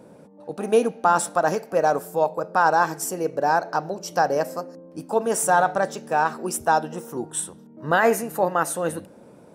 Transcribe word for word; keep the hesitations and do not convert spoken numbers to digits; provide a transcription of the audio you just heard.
O primeiro passo para recuperar o foco é parar de celebrar a multitarefa e começar a praticar o estado de fluxo. Mais informações do